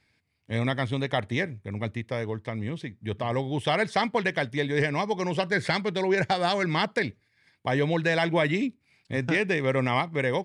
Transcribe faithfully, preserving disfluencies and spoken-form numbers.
Es una canción de Cartier, que era un artista de Gold Star Music. Yo estaba loco de usar el sample de Cartier. Yo dije, no, porque no usaste el sample, te lo hubieras dado el máster para yo morder algo allí. ¿Entiendes? Pero nada más, bregó.